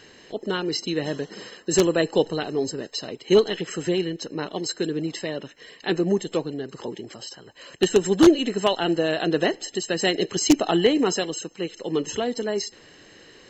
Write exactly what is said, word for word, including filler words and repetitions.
opnames die we hebben, we zullen wij koppelen aan onze website. Heel erg vervelend, maar anders kunnen we niet verder. En we moeten toch een uh, begroting vaststellen. Dus we voldoen in ieder geval aan de, aan de wet. Dus wij zijn in principe alleen maar zelfs verplicht om een besluitenlijst